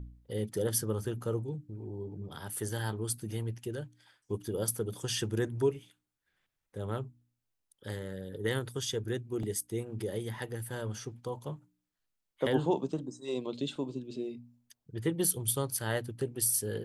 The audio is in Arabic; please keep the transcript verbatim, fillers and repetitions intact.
آه، بتبقى لابسه بناطيل كارجو ومعفزاها على الوسط جامد كده، وبتبقى اصلا بتخش بريد بول. تمام. آه، دايما تخش يا بريد بول يا ستينج، اي حاجه فيها مشروب طاقه. طب حلو. وفوق بتلبس ايه؟ ما قلتليش فوق بتلبس ايه؟ بتلبس قمصان ساعات، وبتلبس